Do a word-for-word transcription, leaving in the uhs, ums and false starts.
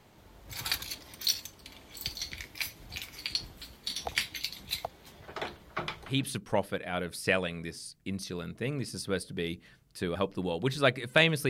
Heaps of profit out of selling this insulin thing. This is supposed to be to help the world, which is like famously